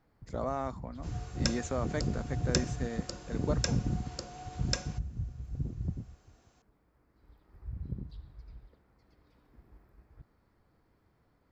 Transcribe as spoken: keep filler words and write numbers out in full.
trabajo, ¿no? Y eso afecta, afecta, dice, el cuerpo.